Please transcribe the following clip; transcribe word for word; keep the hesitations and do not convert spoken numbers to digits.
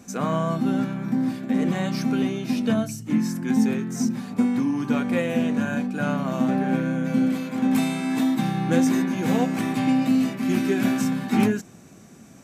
Sache, wenn er spricht, das ist Gesetz, dann tut er keine Klage. Wir sind die Hockey-Kickers, wir